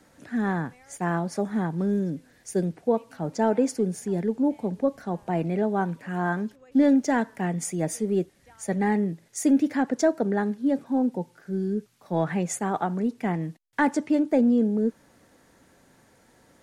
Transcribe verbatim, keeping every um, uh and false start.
ห้าสาวเสาหามือซึ่งพวกเขาเจ้าได้สูญเสียลูกๆของพวกเขาไปในระหว่างทางเนื่องจากการเสียชีวิตฉะนั้นสิ่งที่ข้าพเจ้ากำลังเรียกร้องก็คือขอให้ชาวอเมริกันอาจจะเพียงแต่ยื่นมือ